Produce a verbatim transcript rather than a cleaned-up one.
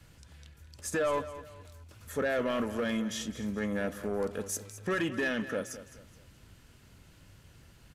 Still, for that amount of range, you can bring that forward. It's pretty damn impressive.